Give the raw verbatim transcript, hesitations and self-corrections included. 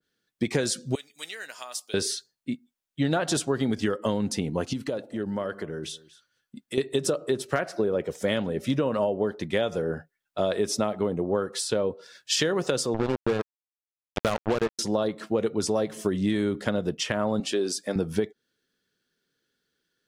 Because when, when you're in a hospice, you're not just working with your own team. Like you've got your marketers. It, it's a, it's practically like a family. If you don't all work together, uh, it's not going to work. So share with us a little bit about what it's like, what it was like for you, kind of the challenges and the victory